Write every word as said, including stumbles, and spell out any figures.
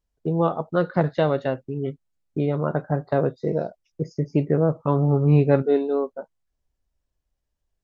कि वो अपना खर्चा बचाती हैं कि हमारा खर्चा बचेगा, इससे सीधे वर्क फ्रॉम होम ही कर दो इन लोगों का।